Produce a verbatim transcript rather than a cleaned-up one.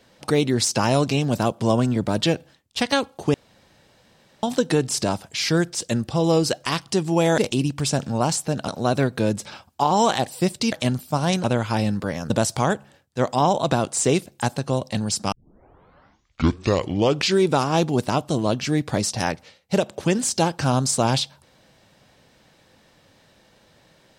Upgrade your style game without blowing your budget? Check out Quip. All the good stuff, shirts and polos, activewear, to eighty percent less than leather goods, all at fifty and fine other high-end brands. The best part? They're all about safe, ethical, and responsible. Get that luxury vibe without the luxury price tag. Hit up quince.com slash